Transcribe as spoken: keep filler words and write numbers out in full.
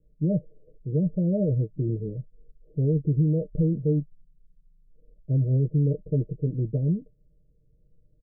Yes, Raphael has been here. So did he not paint thee? And was he not competently done?